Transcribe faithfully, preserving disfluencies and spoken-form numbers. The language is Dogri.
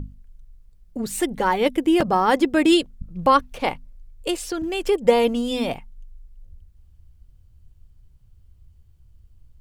उस गायक दी अबाज बड़ी बक्ख ऐ। एह् सुनने च दयनीय ऐ।